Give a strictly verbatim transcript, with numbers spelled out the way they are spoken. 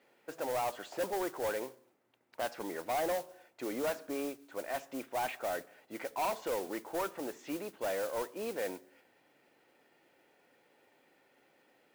The system allows for simple recording. That's from your vinyl to a U S B to an S D flash card. You can also record from the C D player or even